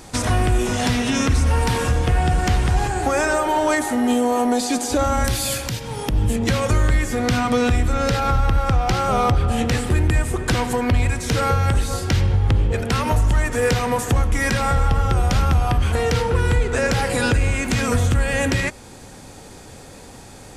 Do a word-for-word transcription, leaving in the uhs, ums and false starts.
When I'm away from you, I miss your touch. You're the reason I believe in love. It's been difficult for me to trust, and I'm afraid that I'ma fuck it up. Ain't no way that I can leave you stranded.